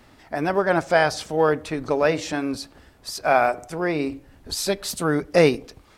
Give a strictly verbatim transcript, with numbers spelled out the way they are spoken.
And then we're going to fast forward to Galatians uh, three, six through eight.